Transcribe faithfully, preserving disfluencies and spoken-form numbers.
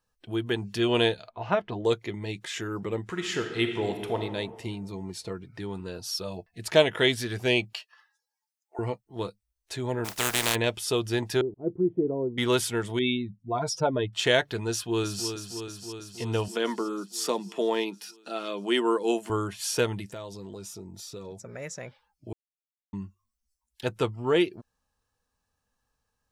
We've been doing it. I'll have to look and make sure, but I'm pretty sure April of twenty nineteen is when we started doing this. So it's kind of crazy to think we're, what, two hundred thirty-nine episodes into it. I appreciate all of you listeners. We, last time I checked, and this was, was, was, was in November some point, uh, we were over seventy thousand listens. So it's amazing. Um, at the rate